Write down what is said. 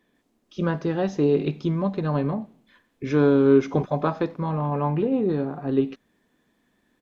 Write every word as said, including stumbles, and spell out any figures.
qui m'intéresse et, et qui me manque énormément. Je, je comprends parfaitement l'an- l'anglais euh, à l'écrit.